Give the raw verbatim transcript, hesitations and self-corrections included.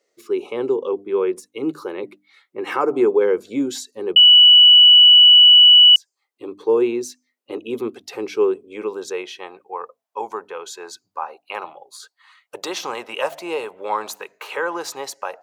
handle opioids in clinic, and how to be aware of use and abuse, employees, and even potential utilization or overdoses by animals. Additionally, the F D A warns that carelessness by